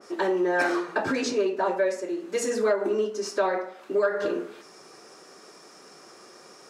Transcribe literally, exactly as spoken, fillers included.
and um, appreciate diversity. This is where we need to start working.